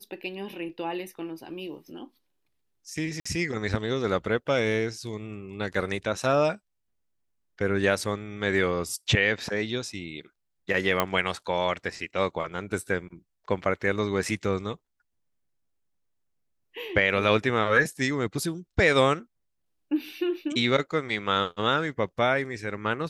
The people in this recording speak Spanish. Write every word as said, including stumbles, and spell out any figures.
pequeños rituales con los amigos, ¿no? Sí, sí, sí, con mis amigos de la prepa es un- una carnita asada, pero ya son medios chefs ellos y ya llevan buenos cortes y todo, cuando antes te compartían los huesitos, ¿no? Pero la última vez, te digo, me puse un pedón, iba con mi mamá, mi papá y mis hermanos,